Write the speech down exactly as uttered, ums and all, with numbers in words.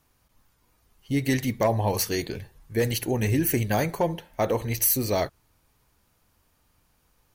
Hier gilt die Baumhausregel: Wer nicht ohne Hilfe hineinkommt, hat auch nichts zu sagen.